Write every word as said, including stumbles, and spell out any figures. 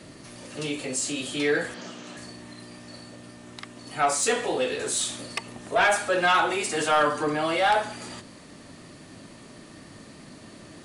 And you can see here how simple it is. Last but not least is our bromeliad.